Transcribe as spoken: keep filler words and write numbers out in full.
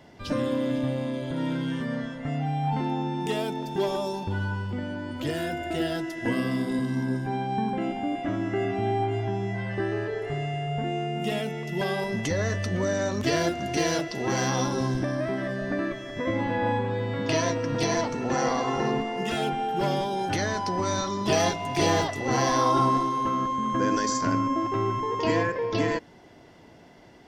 Get well, get, get well. Get well, get well, get, get well. Get, get well, get well, get well, get, get well. Then I said, get, get.